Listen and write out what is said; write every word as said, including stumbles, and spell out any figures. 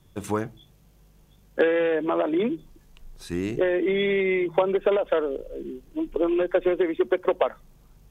¿Qué fue? Eh, Madalín. Sí. Eh, y Juan de Salazar, en una estación de servicio Petropar.